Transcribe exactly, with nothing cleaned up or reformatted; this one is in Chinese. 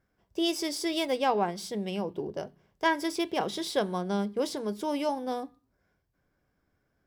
第一次试验的药丸是没有毒的，但这些表示什么呢？有什么作用呢？